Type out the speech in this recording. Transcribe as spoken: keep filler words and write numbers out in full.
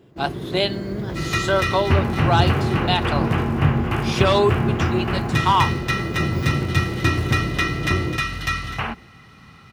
A thin circle of bright metal showed between the top